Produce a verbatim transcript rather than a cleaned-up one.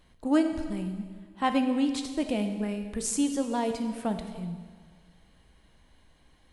Gwynplaine, having reached the gangway, perceives a light in front of him.